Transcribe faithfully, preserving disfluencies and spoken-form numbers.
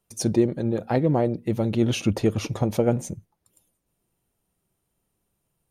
zudem in den Allgemeinen Evangelisch-Lutherischen Konferenzen.